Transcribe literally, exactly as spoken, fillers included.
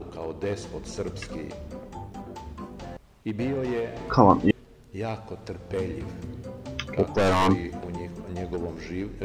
kao despot srpski i bio je jako trpeljiv kako u njegovom